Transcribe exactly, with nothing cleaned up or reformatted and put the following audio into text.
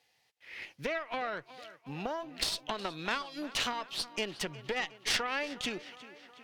There are monks on the mountaintops in Tibet trying to